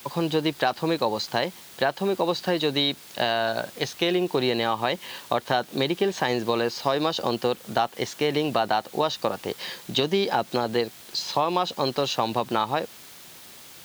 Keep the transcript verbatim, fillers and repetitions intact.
তখন যদি প্রাথমিক অবস্থায় প্রাথমিক অবস্থায় যদি স্কেলিং করিয়ে নেওয়া হয়, অর্থাৎ মেডিকেল সায়েন্স বলে ছয় মাস অন্তর দাঁত স্কেলিং বা দাঁত ওয়াশ করাতে, যদি আপনাদের ছয় মাস অন্তর সম্ভব না হয়